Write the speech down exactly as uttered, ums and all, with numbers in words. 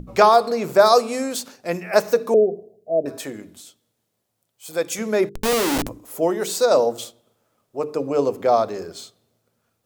godly values and ethical attitudes, so that you may prove for yourselves what the will of God is.